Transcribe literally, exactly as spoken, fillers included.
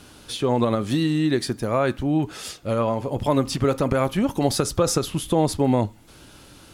dans la ville, et cetera et tout. Alors, on va prendre un petit peu la température. Comment ça se passe à Soustons en ce moment ?